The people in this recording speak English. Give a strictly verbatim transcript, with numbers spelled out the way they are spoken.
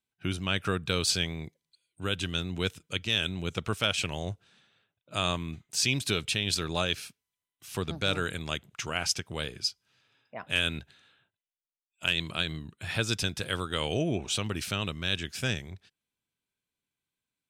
who's microdosing regimen with, again, with a professional, um, seems to have changed their life for the mm-hmm. better in like drastic ways. Yeah. And I'm, I'm hesitant to ever go, oh, somebody found a magic thing.